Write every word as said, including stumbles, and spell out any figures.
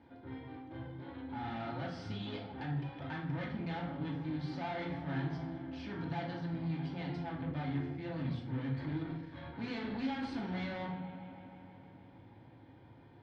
Uh, let's see, I'm, I'm breaking up with you, sorry friends. Sure, but that doesn't mean you can't talk about your feelings, Roku. We, we have some real...